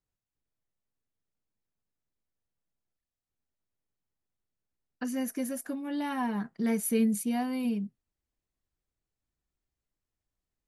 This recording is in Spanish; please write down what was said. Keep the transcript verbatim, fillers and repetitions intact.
O sea, es que esa es como la, la esencia de,